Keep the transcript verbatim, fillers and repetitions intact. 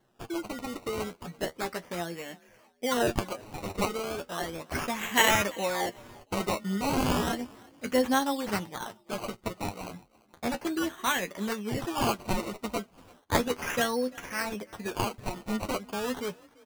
something seems a bit like a failure, or I get frustrated, or I get sad, or I get mad. It does not always end well. Let's just put that in. And it can be hard, and the reason why it's hard is because I get so tied to the outcome, and set goals with